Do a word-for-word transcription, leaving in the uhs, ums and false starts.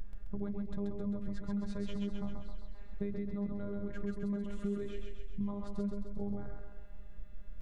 When he told them of his conversation with Hans, they did not know which was the most foolish, master or man.